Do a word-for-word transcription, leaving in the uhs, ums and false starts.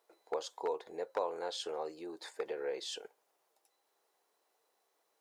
was called Nepal National Youth Federation.